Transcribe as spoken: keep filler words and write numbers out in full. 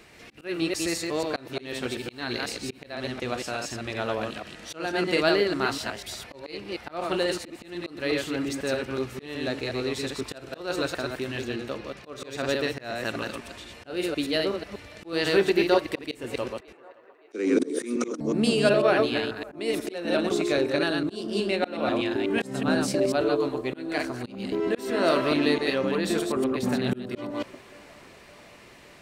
remixes o canciones originales ligeramente basadas en Megalovania. Solamente vale el mashups, ¿okay? Abajo en la descripción encontraréis una lista de reproducción en la que podéis escuchar todas las canciones del top, por si os apetece hacerlo. ¿Lo habéis pillado? Pues repetid que empiece el top. Megalovania, mezcla de la música del canal Mi y Megalovania. No está mal, sin embargo, como que no encaja muy bien. No es nada horrible, pero por eso es por lo que está en el último.